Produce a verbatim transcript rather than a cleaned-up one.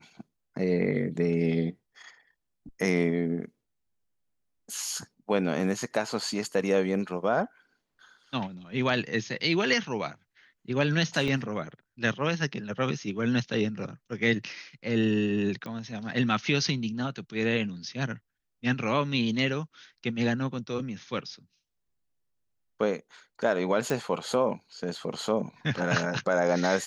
eh, de, eh, s- bueno, en ese caso sí estaría bien robar. No, no, igual es, igual es robar. Igual no está bien robar. Le robes a quien le robes, igual no está bien robar. Porque el, el, ¿cómo se llama? El mafioso indignado te pudiera denunciar. Me han robado mi dinero que me ganó con todo mi esfuerzo. Pues claro, igual se esforzó, se esforzó para, para ganar,